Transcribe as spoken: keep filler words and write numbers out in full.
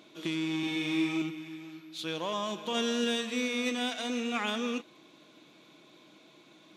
صراط الذين أنعمت